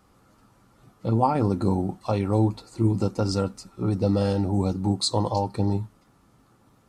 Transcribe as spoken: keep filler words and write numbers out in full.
A while ago I rode through the desert with a man who had books on alchemy.